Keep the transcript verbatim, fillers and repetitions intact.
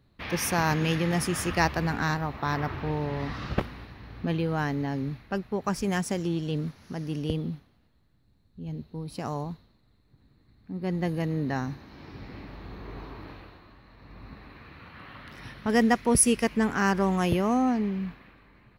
ito sa medyo nasisikatan ng araw para po maliwanag. Pag po kasi nasa lilim, madilim. Yan po siya, oh. Ang ganda-ganda. Maganda po sikat ng araw ngayon.